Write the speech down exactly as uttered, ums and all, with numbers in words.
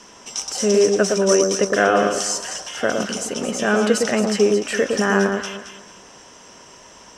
to avoid the girls from kissing me. So I'm just going to trip now